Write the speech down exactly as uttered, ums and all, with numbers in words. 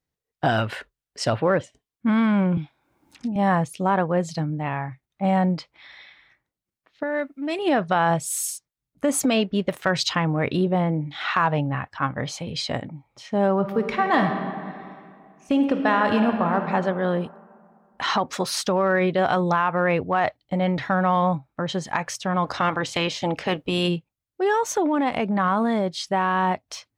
of self-worth. Mm. Yes, a lot of wisdom there. And for many of us, this may be the first time we're even having that conversation. So if we kind of think about, you know, Barb has a really helpful story to elaborate what an internal versus external conversation could be. We also want to acknowledge that